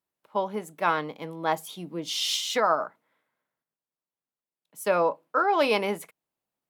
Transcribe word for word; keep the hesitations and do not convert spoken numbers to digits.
pull his gun unless he was sure. So early in his